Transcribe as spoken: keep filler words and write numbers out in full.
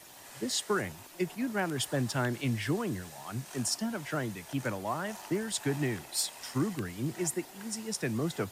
This spring, if you'd rather spend time enjoying your lawn instead of trying to keep it alive, there's good news. TruGreen is the easiest and most affordable